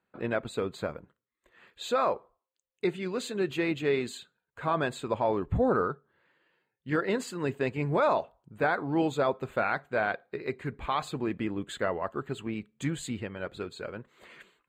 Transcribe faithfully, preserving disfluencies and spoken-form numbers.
in episode seven. So, if you listen to J J's comments to the Hollywood Reporter, you're instantly thinking, well, that rules out the fact that it could possibly be Luke Skywalker, because we do see him in episode seven.